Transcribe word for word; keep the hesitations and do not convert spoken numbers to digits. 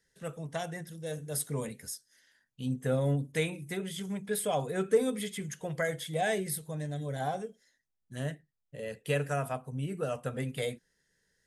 para contar dentro da- das crônicas. Então, tem, tem objetivo muito pessoal. Eu tenho o objetivo de compartilhar isso com a minha namorada, né? É, quero que ela vá comigo, ela também quer ir